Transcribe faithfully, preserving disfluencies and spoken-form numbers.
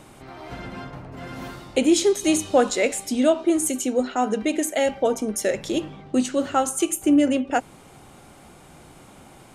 In addition to these projects, the European city will have the biggest airport in Turkey, which will have sixty million passengers.